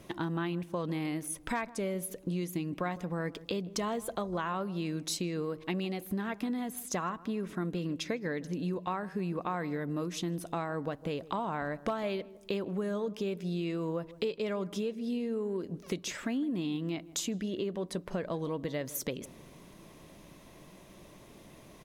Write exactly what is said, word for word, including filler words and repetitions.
a mindfulness practice using breath work, it does allow you to, I mean, it's not going to stop you from being triggered. You are who you are. Your emotions are what they are, but it will give you, it, it'll give you the training to be able to put a little bit of space.